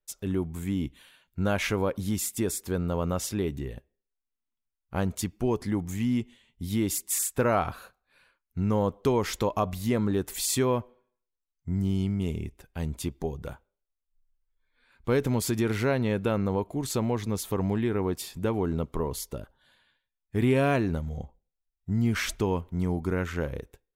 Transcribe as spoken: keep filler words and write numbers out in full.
любви, нашего естественного наследия. Антипод любви есть страх, но то, что объемлет все, не имеет антипода. Поэтому содержание данного курса можно сформулировать довольно просто. Реальному ничто не угрожает.